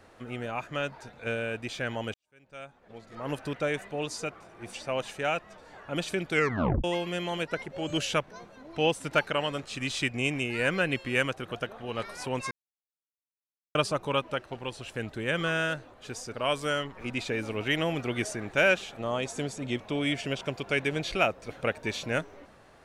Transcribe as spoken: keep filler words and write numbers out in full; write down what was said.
Imię Ahmed. Dzisiaj mamy święta muzułmanów tutaj w Polsce i w cały świat. A my świętujemy. My mamy taki pół dłuższa posty, tak Ramadan trzydzieści dni, nie jemy, nie pijemy, tylko tak było na słońce. Teraz akurat tak po prostu świętujemy, wszyscy razem i dzisiaj z rodziną, drugi syn też. No jestem z Egiptu i już mieszkam tutaj dziewięć lat praktycznie.